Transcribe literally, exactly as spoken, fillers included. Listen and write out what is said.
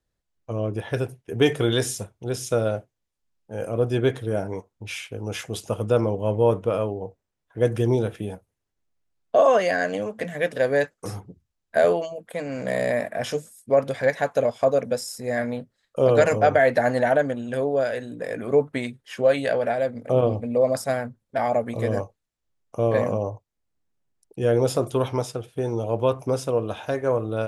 اه دي حتت بكر، لسه لسه. آه، أراضي بكر يعني، مش مش مستخدمة، وغابات بقى وحاجات جميلة فيها. اه يعني ممكن حاجات غابات، او ممكن آه، اشوف برضو حاجات حتى لو حضر، بس يعني اه اجرب اه ابعد عن العالم اللي هو ال- الاوروبي شويه، او العالم اه اللي هو مثلا العربي كده. اه اه فاهم. اه يعني مثلا تروح مثلا فين، غابات مثلا ولا حاجة، ولا